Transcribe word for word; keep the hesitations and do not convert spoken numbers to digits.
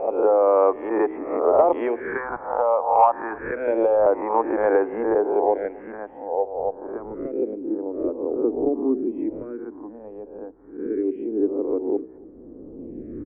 Eu sper că poate semnele din ultimele zile se vor menține și o scopul principal pentru mine este să reușim de sărbători